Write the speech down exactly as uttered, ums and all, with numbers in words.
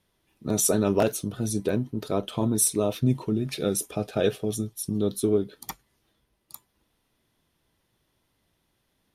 Nach seiner Wahl zum Präsidenten trat Tomislav Nikolić als Parteivorsitzender zurück.